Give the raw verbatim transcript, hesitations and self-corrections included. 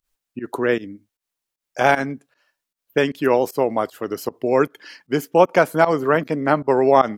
Ukraine. And thank you all so much for the support. This podcast now is ranking number one